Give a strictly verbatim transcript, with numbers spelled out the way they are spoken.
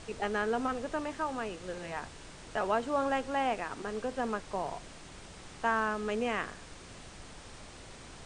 ติดอันนั้นแล้วมันก็จะไม่เข้ามาอีกเลยอะแต่ว่าช่วงแรกๆอะมันก็จะมาเกาะตามไหมเนี่ย